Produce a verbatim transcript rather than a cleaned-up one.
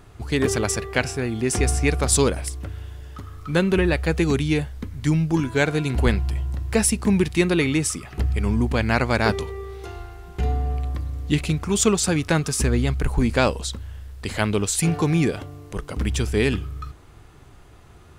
mujeres al acercarse a la iglesia a ciertas horas, dándole la categoría de un vulgar delincuente, casi convirtiendo a la iglesia en un lupanar barato. Y es que incluso los habitantes se veían perjudicados, dejándolos sin comida por caprichos de él.